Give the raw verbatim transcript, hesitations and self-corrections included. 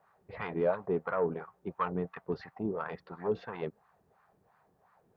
Hija ideal de Braulio, igualmente positiva, estudiosa y empática.